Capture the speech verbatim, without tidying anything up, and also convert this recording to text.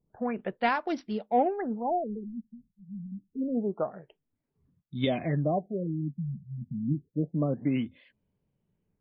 point, but that was the only role in any regard. Yeah, and that's where this might be